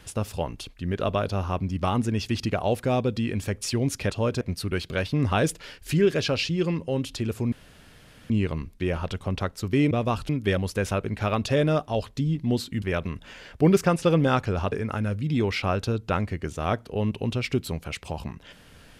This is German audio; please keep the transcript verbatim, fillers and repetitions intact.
der Front. Die Mitarbeiter haben die wahnsinnig wichtige Aufgabe, die Infektionskette heute zu durchbrechen. Heißt, viel recherchieren und telefonieren. Wer hatte Kontakt zu wem überwachten, wer muss deshalb in Quarantäne, auch die muss übt werden. Bundeskanzlerin Merkel hatte in einer Videoschalte Danke gesagt und Unterstützung versprochen.